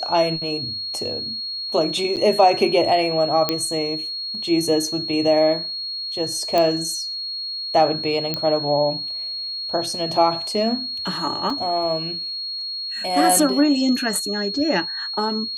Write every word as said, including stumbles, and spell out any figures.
I need to like Je if I could get anyone, obviously Jesus would be there just 'cause that would be an incredible person to talk to. Uh-huh. Um, That's a and really interesting idea. Um,